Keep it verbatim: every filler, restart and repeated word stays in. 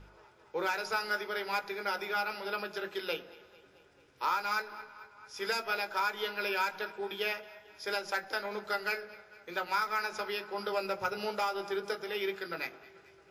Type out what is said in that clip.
ஒரு அரசாங்க அதிபரை மாற்றுகின்ற அதிகாரம் முதலமைச்சருக்கு இல்லை. ஆனால் சில பல காரியங்களை ஆற்றக்கூடிய சில சட்ட நுணுக்கங்கள் இந்த மாகாண சபையை கொண்டு வந்த பதிமூன்றாவது திருத்தத்திலே இருக்கின்றன.